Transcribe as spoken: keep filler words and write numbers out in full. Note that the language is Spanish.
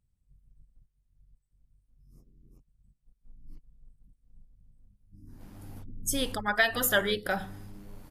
Sí, como acá en Costa Rica.